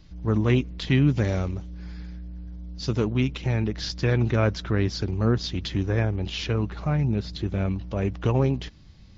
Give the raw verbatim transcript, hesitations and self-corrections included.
relate to them, so that we can extend God's grace and mercy to them and show kindness to them by going to